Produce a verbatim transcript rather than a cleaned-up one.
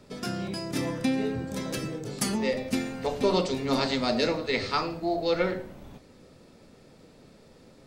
네, 독도도 중요하지만 여러분들이 한국어를